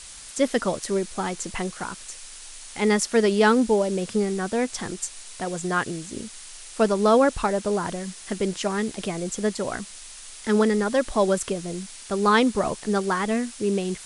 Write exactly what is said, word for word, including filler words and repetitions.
difficult to reply to Pencroft. And as for the young boy making another attempt, that was not easy, for the lower part of the ladder had been drawn again into the door, and when another pull was given, the line broke and the ladder remained